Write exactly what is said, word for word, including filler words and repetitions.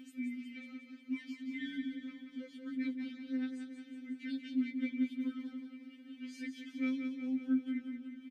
Six twelve over two.